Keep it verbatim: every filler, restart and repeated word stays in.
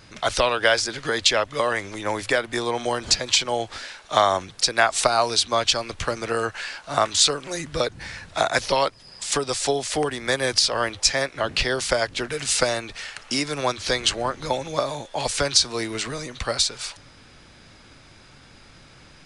I thought our guys did a great job guarding. You know, we've got to be a little more intentional um, to not foul as much on the perimeter, um, certainly. But uh, I thought for the full forty minutes, our intent and our care factor to defend, even when things weren't going well, offensively was really impressive.